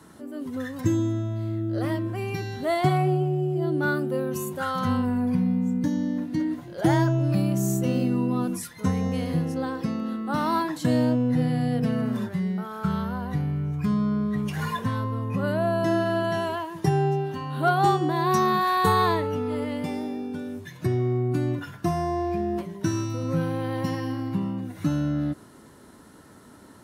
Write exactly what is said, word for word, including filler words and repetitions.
The moon, let me play among the stars. Let me see what spring is like on Jupiter and Mars. In other words, hold my hand. In other words,